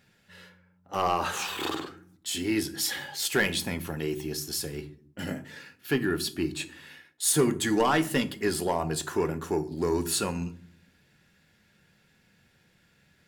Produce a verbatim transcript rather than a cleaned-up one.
Ah, uh, Jesus. Strange thing for an atheist to say. Figure of speech. So do I think Islam is quote-unquote loathsome?